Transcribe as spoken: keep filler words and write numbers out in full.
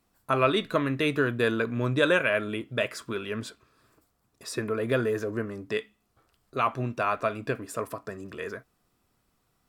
alla lead commentator del mondiale rally, Bex Williams. Essendo lei gallese, ovviamente la puntata, l'intervista l'ho fatta in inglese.